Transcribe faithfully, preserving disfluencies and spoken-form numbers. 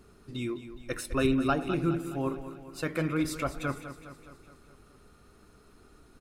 You explain likelihood for secondary structure